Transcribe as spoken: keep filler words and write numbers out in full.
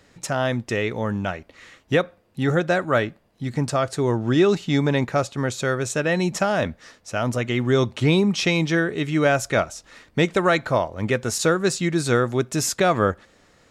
time, day or night. Yep, you heard that right. You can talk to a real human in customer service at any time. Sounds like a real game changer if you ask us. Make the right call and get the service you deserve with Discover.